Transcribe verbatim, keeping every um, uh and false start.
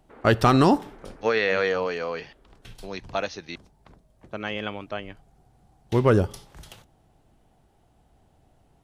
Ahí están, ¿no? Oye, oye, oye, oye. ¿Cómo dispara ese tío? Están ahí en la montaña. Voy para allá.